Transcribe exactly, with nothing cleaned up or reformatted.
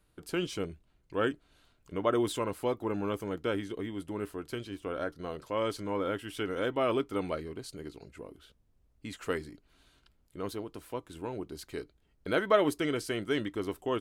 attention, right? Nobody was trying to fuck with him or nothing like that. He's, he was doing it for attention. He started acting out in class and all that extra shit. And everybody looked at him like, yo, this nigga's on drugs. He's crazy. You know what I'm saying? What the fuck is wrong with this kid? And everybody was thinking the same thing because, of course,